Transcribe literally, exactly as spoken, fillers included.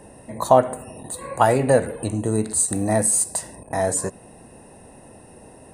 caught spider into its nest as